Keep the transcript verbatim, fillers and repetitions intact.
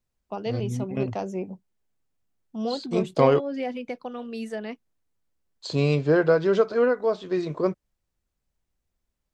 Uma delícia o hambúrguer Hum, caseiro. Muito Então, eu, gostoso e a gente economiza, né? sim, verdade. Eu já, eu já gosto de vez em quando.